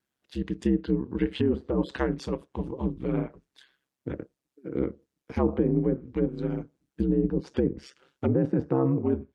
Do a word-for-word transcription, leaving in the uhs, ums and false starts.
G P T to refute those kinds of, of, of uh, uh, uh, helping with, with uh, illegal things. And this is done with